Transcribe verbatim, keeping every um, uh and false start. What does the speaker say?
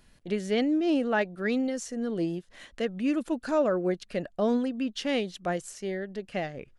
It is in me like greenness in the leaf, that beautiful color which can only be changed by sere decay.